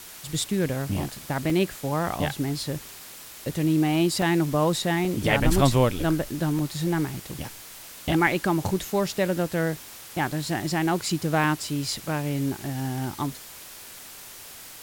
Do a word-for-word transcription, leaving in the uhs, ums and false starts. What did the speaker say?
als bestuurder. Ja. Want daar ben ik voor. Als ja. mensen het er niet mee eens zijn of boos zijn. Jij ja, bent dan verantwoordelijk. Moet, dan, dan moeten ze naar mij toe. Ja. Ja. En, maar ik kan me goed voorstellen dat er... Ja, er zijn, zijn ook situaties waarin uh,